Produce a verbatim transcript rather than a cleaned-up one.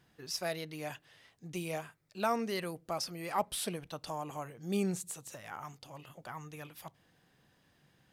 Sverige det, det land i Europa som ju i absoluta tal har minst så att säga antal och andel fattiga.